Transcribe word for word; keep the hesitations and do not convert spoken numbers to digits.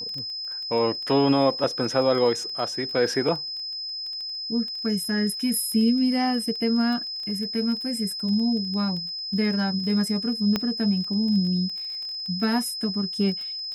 ¿O tú no has pensado algo es- así parecido? Uf, pues sabes que sí, mira, ese tema, ese tema pues es como, wow, de verdad, demasiado profundo, pero también como muy vasto, porque